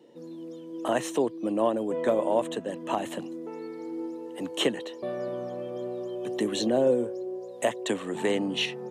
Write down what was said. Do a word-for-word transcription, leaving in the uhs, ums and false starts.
I thought Manana would go after that python and kill it. But there was no act of revenge